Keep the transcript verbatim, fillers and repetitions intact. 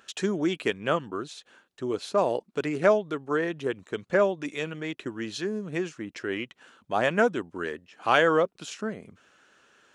too weak in numbers to assault, but he held the bridge and compelled the enemy to resume his retreat by another bridge higher up the stream.